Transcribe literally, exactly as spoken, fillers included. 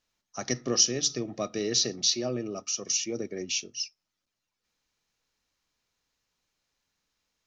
Aquest procés té un paper essencial en l'absorció de greixos.